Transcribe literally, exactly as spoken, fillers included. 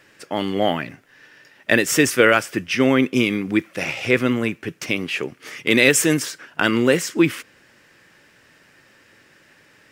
online. And it says for us to join in with the heavenly potential. In essence, unless we